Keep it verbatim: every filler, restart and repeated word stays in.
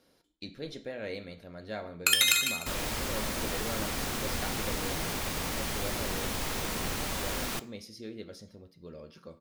Il principe e il re, mentre mangiavano, bevevano e fumavano, vedevano lo scambio del re. Su Messi si rivedeva senza motivo logico.